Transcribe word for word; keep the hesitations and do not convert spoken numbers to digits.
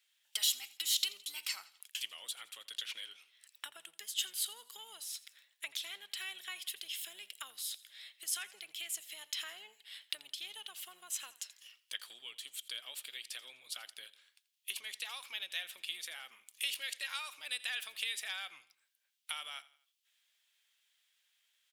Das schmeckt bestimmt lecker. Die Maus antwortete schnell. Aber du bist schon so groß. Ein kleiner Teil reicht für dich völlig aus. Wir sollten den Käse fair teilen, damit jeder davon was hat. Der Kobold hüpfte aufgeregt herum und sagte, ich möchte auch meinen Teil vom Käse haben. Ich möchte auch meinen Teil vom Käse haben. Aber